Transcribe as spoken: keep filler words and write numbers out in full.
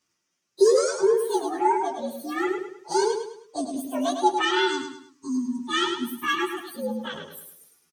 Y un cerebro de presión es el pistolete para evitar disparos accidentales.